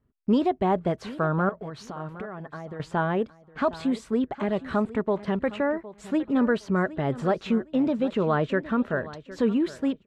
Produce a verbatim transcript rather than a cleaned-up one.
Need a bed that's firmer or softer on either side? Helps you sleep at a comfortable temperature? Sleep Number smart beds let you individualize your comfort, so you sleep